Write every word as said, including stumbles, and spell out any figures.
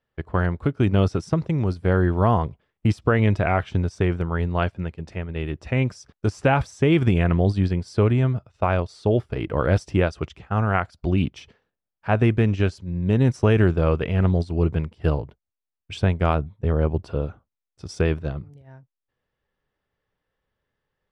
The aquarium quickly noticed that something was very wrong. He sprang into action to save the marine life in the contaminated tanks. The staff saved the animals using sodium thiosulfate, or S T S, which counteracts bleach. Had they been just minutes later, though, the animals would have been killed. Which, thank God, they were able to, to save them. Yeah.